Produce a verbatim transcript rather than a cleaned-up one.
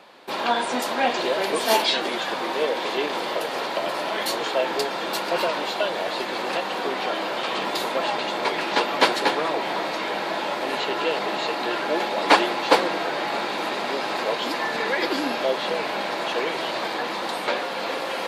Cars just ready yeah, for inspection. It used to be there, but even the say, well, I don't understand that. I said, because the next bridge up to Westminster Bridge is under the road. And he said, yeah, but he said, there's always in the story. Close. Close. So is.